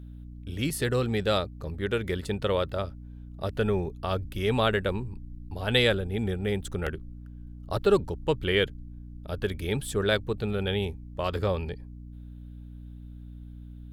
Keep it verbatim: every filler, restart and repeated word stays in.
లీ Sedol మీద computer గెలిచిన తర్వాత అతను ఆ గేమ్ ఆడటం మానేయాలని నిర్ణయించుకున్నాడు. అతనో గొప్ప ప్లేయర్, అతడి గేమ్స్ చూడలేకపోతున్నానని బాధగా ఉంది.